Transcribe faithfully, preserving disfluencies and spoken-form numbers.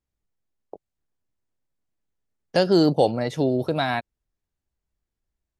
ก็คือผมเนี่ยชูขึ้นมา